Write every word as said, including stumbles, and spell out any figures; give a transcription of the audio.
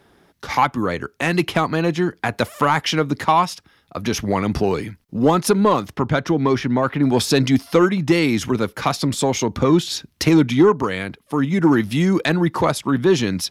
copywriter, and account manager at the fraction of the cost of just one employee. Once a month, Perpetual Motion Marketing will send you thirty days worth of custom social posts tailored to your brand for you to review and request revisions